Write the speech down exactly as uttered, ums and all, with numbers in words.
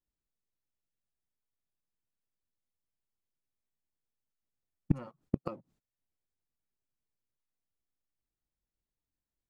نعم بالطبع.